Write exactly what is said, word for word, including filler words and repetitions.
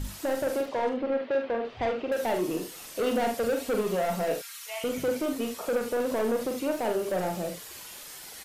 তাকে কম দূরত্বের পথ সাইকেলে পাড়ি দিন, এই বার্তাকে ছড়িয়ে দেওয়া হয়। র্যালি শেষে বৃক্ষরোপণ কর্মসূচিও পালন করা হয়।